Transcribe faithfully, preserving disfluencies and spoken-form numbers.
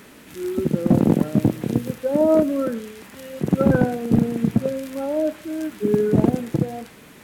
直到看你的大幕一直在，最后是必然下。